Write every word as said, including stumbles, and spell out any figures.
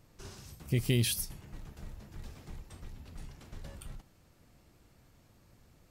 O que que é isto?